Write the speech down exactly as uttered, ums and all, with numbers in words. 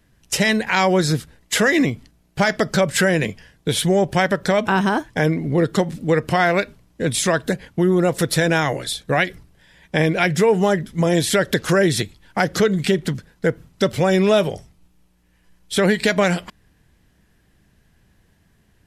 ten hours of training, Piper Cub training, the small Piper Cub, uh-huh. and with a, with a pilot instructor, we went up for ten hours, right? And I drove my, my instructor crazy. I couldn't keep the, the, the plane level. So he kept on...